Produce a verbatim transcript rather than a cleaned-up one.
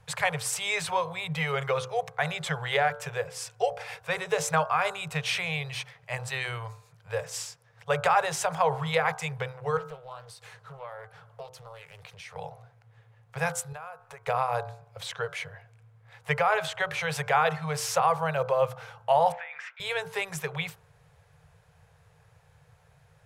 Just kind of sees what we do and goes, oop, I need to react to this. Oop, they did this. Now I need to change and do this. Like God is somehow reacting, but we're the ones who are ultimately in control. But that's not the God of Scripture. The God of Scripture is a God who is sovereign above all things, even things that we